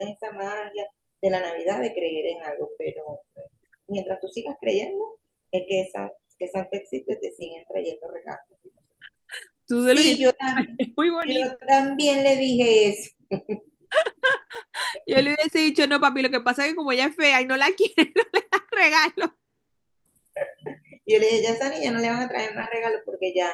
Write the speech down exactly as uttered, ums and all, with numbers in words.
esa magia de la Navidad de creer en algo, pero mientras tú sigas creyendo, es que, esa, que Santa existe, te siguen trayendo regalos. Tú se lo sí, yo, también, muy bonito. Yo también le dije eso. Yo le hubiese dicho, no papi, lo que pasa es que como ella es fea y no la quiere, no le da regalo. Yo le dije, ya a esa niña no le van a traer más regalos porque ya